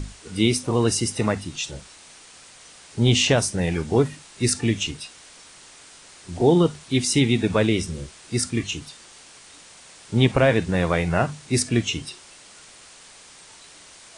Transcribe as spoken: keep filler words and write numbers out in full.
действовала систематично. Несчастная любовь – исключить. Голод и все виды болезней – исключить. Неправедная война – исключить.